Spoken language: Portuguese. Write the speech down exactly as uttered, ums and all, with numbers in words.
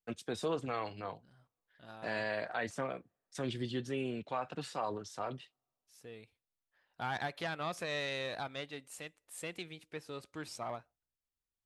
Quantas pessoas? Não, não. Não. Ah, É, aí são, são divididos em quatro salas, sabe? sei. A- Aqui a nossa é a média de cem, cento e vinte pessoas por sala.